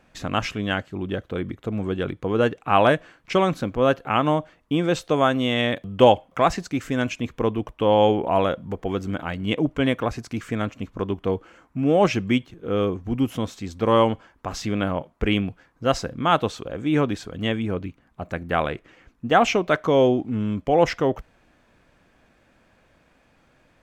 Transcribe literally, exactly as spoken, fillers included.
sa našli nejakí ľudia, ktorí by k tomu vedeli povedať, ale čo len chcem povedať, áno, investovanie do klasických finančných produktov, alebo povedzme aj neúplne klasických finančných produktov, môže byť v budúcnosti zdrojom pasívneho príjmu. Zase má to svoje výhody, svoje nevýhody a tak ďalej. Ďalšou takou hm, položkou,